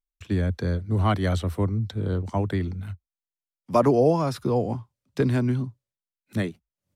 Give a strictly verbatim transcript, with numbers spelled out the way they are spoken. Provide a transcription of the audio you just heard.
at uh, nu har de altså fundet uh, vragdelene. Var du overrasket over den her nyhed? Nej.